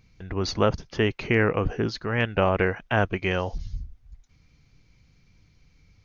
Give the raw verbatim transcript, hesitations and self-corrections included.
and was left to take care of his granddaughter Abigail.